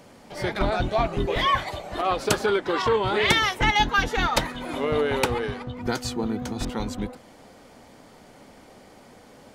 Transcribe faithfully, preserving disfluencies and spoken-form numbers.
C'est quoi? Ah, ça c'est le cochon, hein? Oui, c'est le cochon. Oui, oui, oui, oui. That's when it was transmitted.